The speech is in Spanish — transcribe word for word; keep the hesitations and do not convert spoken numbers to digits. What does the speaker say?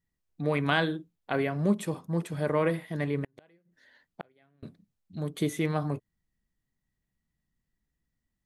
muy mal, había muchos, muchos errores en el inventario, habían muchísimas,